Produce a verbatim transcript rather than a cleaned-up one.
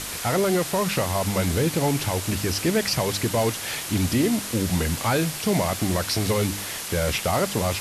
Erlanger Forscher haben ein weltraumtaugliches Gewächshaus gebaut, in dem oben im All Tomaten wachsen sollen. Der Start war